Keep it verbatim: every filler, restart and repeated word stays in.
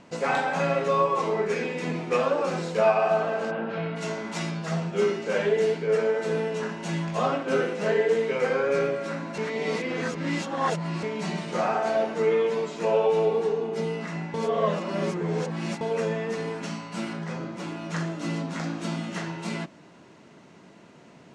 Sky, Lord, in the sky. Undertaker, Undertaker, he'll be walking, drive real slow.